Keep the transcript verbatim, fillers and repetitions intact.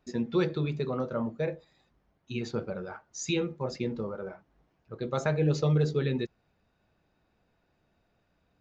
dicen, tú estuviste con otra mujer, y eso es verdad, cien por ciento verdad. Lo que pasa es que los hombres suelen decir,